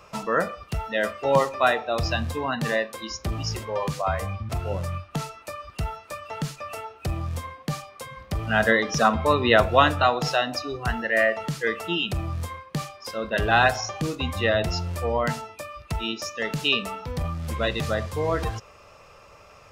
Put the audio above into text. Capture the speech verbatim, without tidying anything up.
number. Therefore, five thousand two hundred is divisible by four. Another example, we have one thousand two hundred thirteen. So the last two digits formed is thirteen. Divided by four, that's